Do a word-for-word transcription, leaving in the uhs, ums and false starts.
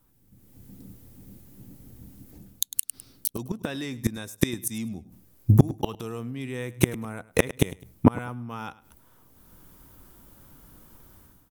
Oguta Lake dị na steeti Imo bụ ọdọrọ mmiri eke mara eke mara mma